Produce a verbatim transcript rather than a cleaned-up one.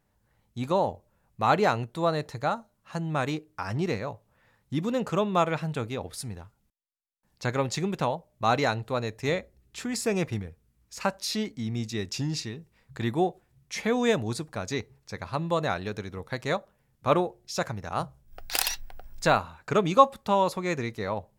이거 마리 앙뚜아네트가 한 말이 아니래요. 이분은 그런 말을 한 적이 없습니다. 자, 그럼 지금부터 마리 앙뚜아네트의 출생의 비밀, 사치 이미지의 진실, 그리고 최후의 모습까지 제가 한 번에 알려드리도록 할게요. 바로 시작합니다. 자, 그럼 이것부터 소개해 드릴게요.